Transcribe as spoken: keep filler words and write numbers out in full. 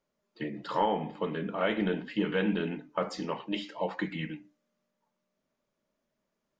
Den Traum von den eigenen vier Wänden hat sie noch nicht aufgegeben.